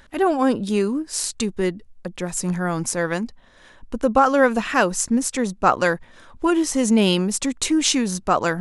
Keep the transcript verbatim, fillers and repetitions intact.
I don't want you, stupid," addressing her own servant, "but the butler of the house, Mister's butler. What is his name? Mister Two-Shoes' butler.